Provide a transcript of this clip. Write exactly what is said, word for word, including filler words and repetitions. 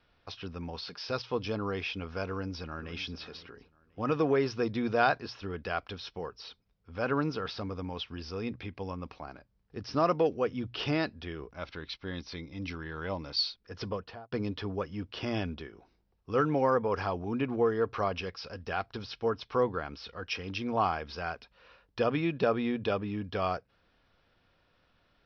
foster the most successful generation of veterans in our nation's history. One of the ways they do that is through adaptive sports. Veterans are some of the most resilient people on the planet. It's not about what you can't do after experiencing injury or illness. It's about tapping into what you can do. Learn more about how Wounded Warrior Project's adaptive sports programs are changing lives at w w w dot